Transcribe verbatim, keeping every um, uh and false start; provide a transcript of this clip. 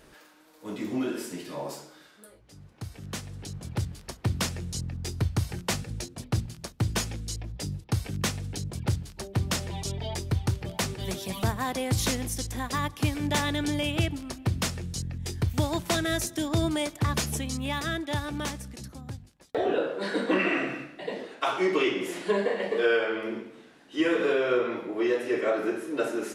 und die Hummel ist nicht raus. Welcher war der schönste Tag in deinem Leben? Wovon hast du mit achtzehn Jahren damals geträumt? Ole. Ach übrigens, ähm, hier, ähm, wo wir jetzt hier gerade sitzen, das ist